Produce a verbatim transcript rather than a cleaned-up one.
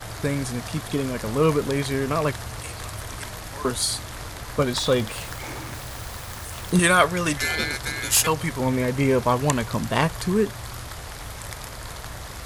things, and it keeps getting like a little bit lazier. Not like worse, but it's like you're not really tell people on the idea if I want to come back to it.